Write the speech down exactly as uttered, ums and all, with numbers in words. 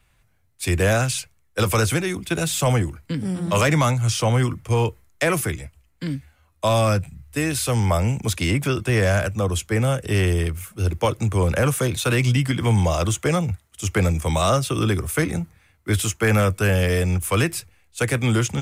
til deres, eller fra deres vinterjul til deres sommerjul. Mm-hmm. Og rigtig mange har sommerjul på alufælge. Mm. Og det, som mange måske ikke ved, det er, at når du spænder øh, hvad hedder det, bolden på en alufælg, så er det ikke ligegyldigt, hvor meget du spænder den. Hvis du spænder den for meget, så ødelægger du fælgen. Hvis du spænder den for lidt, så kan den løsne